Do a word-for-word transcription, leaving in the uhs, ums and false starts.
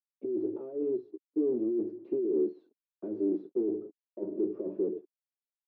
his eyes filled with tears as he spoke of the Prophet